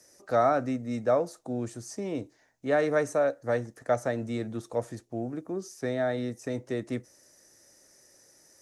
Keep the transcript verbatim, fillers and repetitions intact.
De, de dar os custos, sim. E aí vai, sa- vai ficar saindo dinheiro dos cofres públicos, sem aí, sem ter tipo